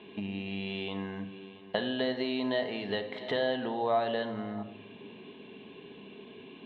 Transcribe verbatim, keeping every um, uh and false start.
الذين إذا اكتالوا على الناس